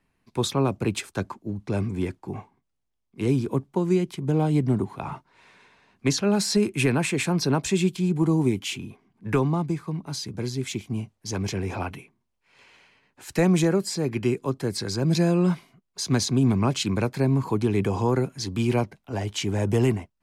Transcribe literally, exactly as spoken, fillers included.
poslala pryč v tak útlém věku. Její odpověď byla jednoduchá. Myslela si, že naše šance na přežití budou větší. Doma bychom asi brzy všichni zemřeli hlady. V témže roce, kdy otec zemřel, jsme s mým mladším bratrem chodili do hor sbírat léčivé byliny.